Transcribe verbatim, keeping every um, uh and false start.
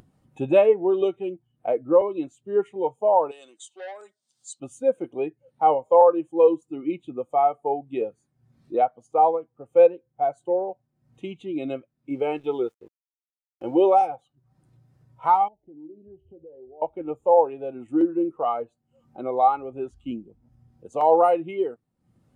Today we're looking at growing in spiritual authority and exploring specifically how authority flows through each of the fivefold gifts: the apostolic, prophetic, pastoral, teaching, and evangelistic. And we'll ask, how can leaders today walk in authority that is rooted in Christ and aligned with His kingdom? It's all right here